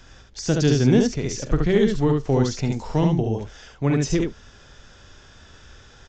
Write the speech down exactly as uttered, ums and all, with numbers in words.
such as in this case, a precarious workforce can crumble when it's hit